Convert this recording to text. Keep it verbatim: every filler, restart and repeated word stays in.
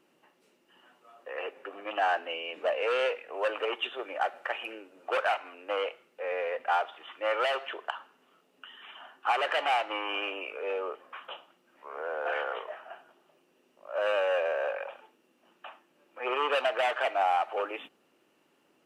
hedduminaani ba'ee walga'ichi suni akka hin godhamne dhaabsisneerra jechuudha. Haala kanaan hiriira nagaa kana poolisii